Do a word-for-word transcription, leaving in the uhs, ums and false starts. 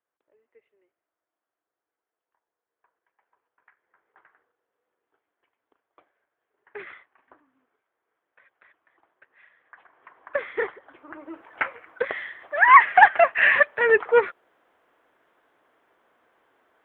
Hesitation. Elle est trop...